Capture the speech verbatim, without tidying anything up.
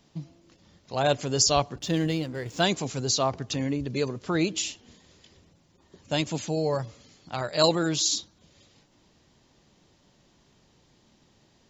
Glad for this opportunity and very thankful for this opportunity to be able to preach. Thankful for our elders